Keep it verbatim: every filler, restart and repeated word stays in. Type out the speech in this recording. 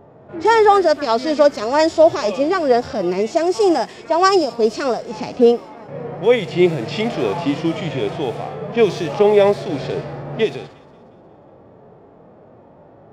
陈松哲表示说，蒋万安说话已经让人很难相信了。蒋万安也回呛了，一起来听。我已经很清楚地提出拒绝的做法，就是中央速审业者。